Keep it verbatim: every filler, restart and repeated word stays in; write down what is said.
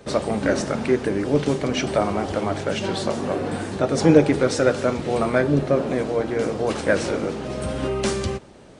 Szakon kezdtem, két évig ott voltam, és utána mentem át festőszakra. Tehát azt mindenképpen szerettem volna megmutatni, hogy volt kezdődött.